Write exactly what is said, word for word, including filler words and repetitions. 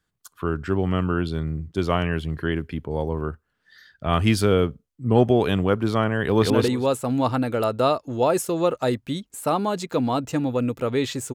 for Dribbble members and designers and creative people all over. Uh, he's a mobile and web designer. ನಡೆಯುವ ಸಂವಹನಗಳಾದ voice over IP ಸಾಮಾಜಿಕ ಮಾಧ್ಯಮವನ್ನು ಪ್ರವೇಶಿಸುವ